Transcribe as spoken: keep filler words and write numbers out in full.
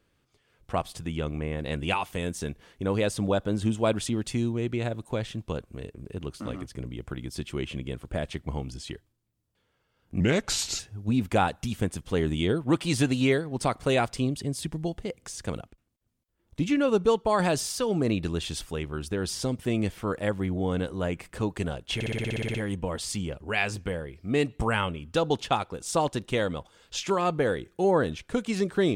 Props to the young man and the offense. And, you know, he has some weapons. Who's wide receiver two? Maybe I have a question, but it, it looks mm-hmm. like it's going to be a pretty good situation again for Patrick Mahomes this year. Next, we've got Defensive Player of the Year, Rookies of the Year. We'll talk playoff teams and Super Bowl picks coming up. Did you know the Built Bar has so many delicious flavors? There's something for everyone, like coconut, cherry barcia, raspberry, mint brownie, double chocolate, salted caramel, strawberry, orange, cookies and cream.